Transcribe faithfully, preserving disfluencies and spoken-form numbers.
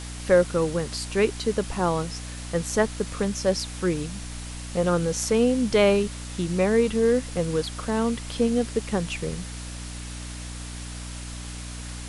Ferko went straight to the palace and set the princess free, and on the same day he married her and was crowned king of the country.